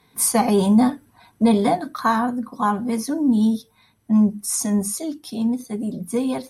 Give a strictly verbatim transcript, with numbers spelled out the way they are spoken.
Tesɛin nella neqqar deg uɣerbaz unnig n tsenselkimt di Lezzayer